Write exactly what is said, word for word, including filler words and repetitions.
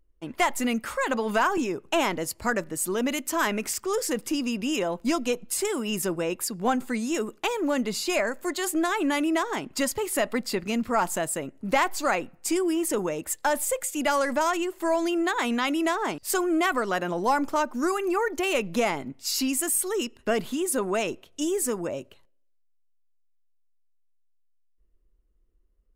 That's an incredible value. And as part of this limited time exclusive T V deal, you'll get two Ease Awakes, one for you and one to share for just nine ninety-nine. Just pay separate shipping and processing. That's right, two Ease Awakes, a sixty dollar value for only nine ninety-nine. So never let an alarm clock ruin your day again. She's asleep, but he's awake. Ease Awake.